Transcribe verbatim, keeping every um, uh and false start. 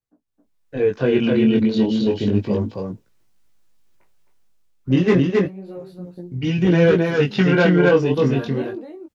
Evet, hayırlı günleriniz olsun efendim falan. Bildin, Bildin. Bildin evet. Bildin evet. Zeki Müren, o da Zeki Müren.